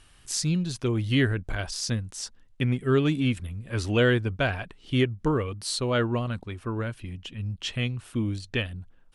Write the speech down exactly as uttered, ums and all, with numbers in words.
It seemed as though a year had passed since, in the early evening, as Larry the Bat, he had burrowed so ironically for refuge in Chang Fu's den,